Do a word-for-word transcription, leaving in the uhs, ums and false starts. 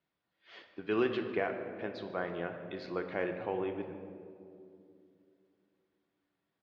The village of Gap, Pennsylvania is located wholly within the town.